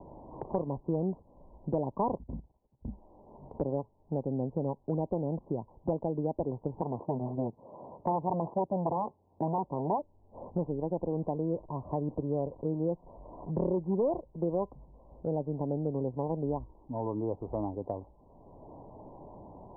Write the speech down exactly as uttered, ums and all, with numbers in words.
formacions de l'acord. Perdó, una tendència no, una tenència d'alcaldia per les tres formacions. Bé, cada formació tindrà un alcalde. No sé, jo vaig a preguntar-li a Javi Prior, ell és regidor de Vox en l'Ajuntament de Nules. Molt bon dia. Molt bon dia, Susana, què tal?